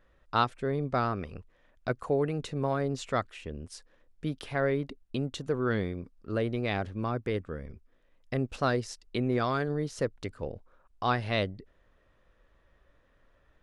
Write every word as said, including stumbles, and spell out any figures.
after embalming, according to my instructions, be carried into the room leading out of my bedroom, and placed in the iron receptacle I had